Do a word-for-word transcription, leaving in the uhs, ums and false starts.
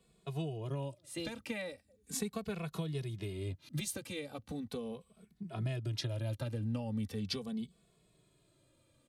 lavoro, sì. Perché sei qua per raccogliere idee, visto che appunto a Melbourne c'è la realtà del Nomite, i giovani